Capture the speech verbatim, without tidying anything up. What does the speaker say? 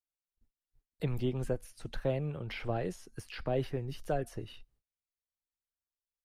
Im Gegensatz zu Tränen und Schweiß ist Speichel nicht salzig.